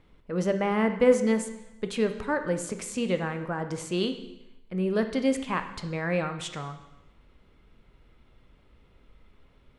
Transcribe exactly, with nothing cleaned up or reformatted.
It was a mad business, but you have partly succeeded, I am glad to see." And he lifted his cap to Mary Armstrong.